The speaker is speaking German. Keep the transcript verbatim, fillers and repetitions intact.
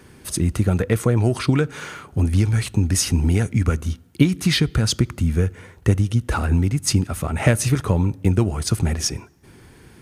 Ethik an der F O M-Hochschule und wir möchten ein bisschen mehr über die ethische Perspektive der digitalen Medizin erfahren. Herzlich willkommen in The Voice of Medicine.